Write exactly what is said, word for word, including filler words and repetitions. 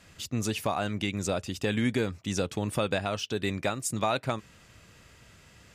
sich vor allem gegenseitig der Lüge. Dieser Tonfall beherrschte den ganzen Wahlkampf.